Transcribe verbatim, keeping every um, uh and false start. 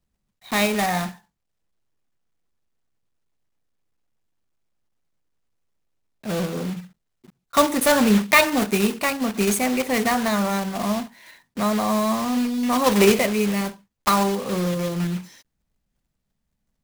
hay là ừ, không, thực ra là mình canh một tí, canh một tí xem cái thời gian nào là nó nó nó nó hợp lý, tại vì là tàu ở